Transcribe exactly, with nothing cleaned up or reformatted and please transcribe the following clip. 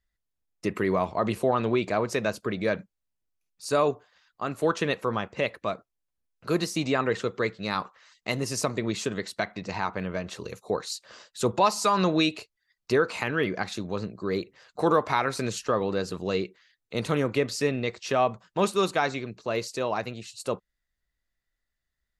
did pretty well. R B four on the week. I would say that's pretty good. So unfortunate for my pick, but good to see DeAndre Swift breaking out. And this is something we should have expected to happen eventually, of course. So busts on the week. Derrick Henry actually wasn't great. Cordell Patterson has struggled as of late. Antonio Gibson, Nick Chubb, most of those guys you can play still. I think you should still